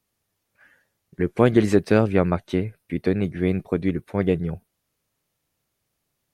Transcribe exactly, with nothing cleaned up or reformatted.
Le point égalisateur vient marquer, puis Tony Gwynn produit le point gagnant.